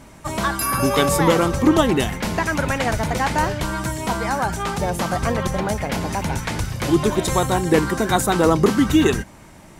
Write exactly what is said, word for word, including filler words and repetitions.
Bukan sembarang permainan. Kita akan bermain dengan kata-kata, tapi awas, jangan sampai Anda dipermainkan kata-kata. Butuh kecepatan dan ketangkasan dalam berpikir.